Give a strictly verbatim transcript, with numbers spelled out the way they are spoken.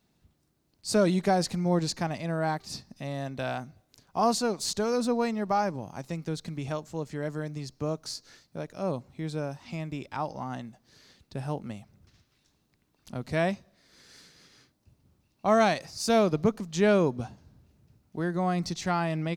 So you guys can more just kind of interact, and uh, also stow those away in your Bible. I think those can be helpful if you're ever in these books. You're like, oh, here's a handy outline to help me. Okay? All right, so the book of Job. We're going to try and make